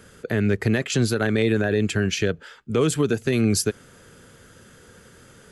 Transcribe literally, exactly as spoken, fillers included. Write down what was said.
and the connections that I made in that internship, those were the things that